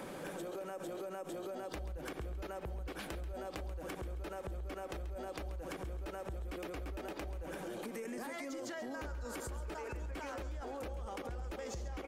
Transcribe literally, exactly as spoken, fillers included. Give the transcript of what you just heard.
jogando a jogando a jogando a bunda, jogando a bunda, jogando a bunda, jogando a jogando a jogando a bunda, jogando a jogando a bunda. Que delícia, que loucura.